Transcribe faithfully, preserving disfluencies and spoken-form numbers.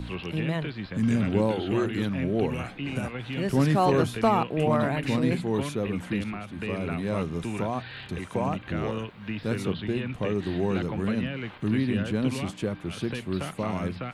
Amen. Amen. Well, we're in war. This is called the thought war, actually. twenty-four seven, three sixty-five. Yeah, the thought, the thought war. That's a big part of the war that we're in. We read in Genesis chapter six, verse five.